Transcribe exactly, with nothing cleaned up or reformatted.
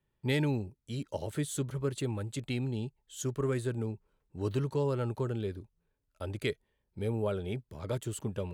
నేను ఈ ఆఫీస్ శుభ్రపరిచే మంచి టీంని, సూపర్వైజర్ను వదులుకోవాలనుకోవడం లేదు, అందుకే మేము వాళ్ళని బాగా చూసుకుంటాము.